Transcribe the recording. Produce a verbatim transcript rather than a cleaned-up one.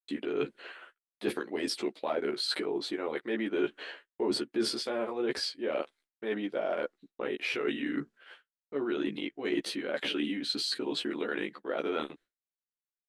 due to different ways to apply those skills. You know, like maybe the, what was it, business analytics? Yeah, maybe that might show you a really neat way to actually use the skills you're learning rather than